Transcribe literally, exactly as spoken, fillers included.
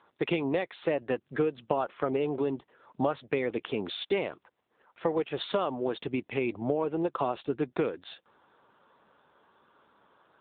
The king next said that goods bought from England must bear the king's stamp, for which a sum was to be paid more than the cost of the goods.